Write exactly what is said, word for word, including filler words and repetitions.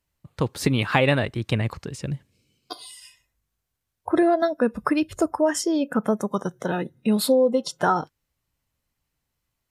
トップスリーに入らないといけないことですよね。これはなんかやっぱクリプト詳しい方とかだったら予想できた